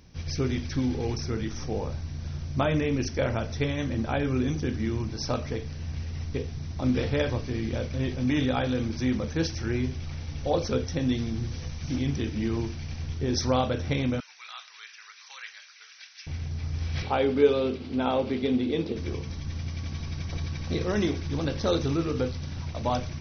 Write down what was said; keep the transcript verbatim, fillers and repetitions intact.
thirty-two oh thirty-four. My name is Gerhard Tam, and I will interview the subject on behalf of the Amelia Island Museum of History. Also attending the interview is Robert Hamer, who will operate the recording equipment. I will now begin the interview. Hey, Ernie, you want to tell us a little bit about